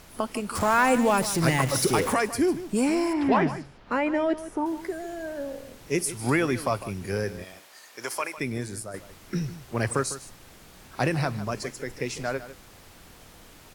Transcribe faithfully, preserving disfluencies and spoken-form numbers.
Fucking cried watching that I, shit. I cried too. Yeah. Twice. I know, it's so good. It's really fucking good, man. The funny thing is, is like, when I first, I didn't have much expectation out of it.